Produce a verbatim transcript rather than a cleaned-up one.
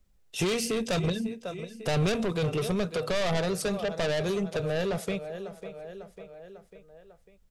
Sí, sí, también. También, porque incluso me toca bajar al centro a pagar el internet de la fin.